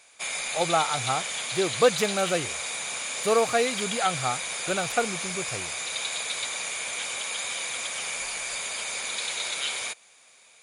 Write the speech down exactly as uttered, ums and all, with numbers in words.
अब्ला आंहा जोबोद जेंना जायो, जर'खायै जुदि आंहा गोनांथार मिटिंफोर थायो।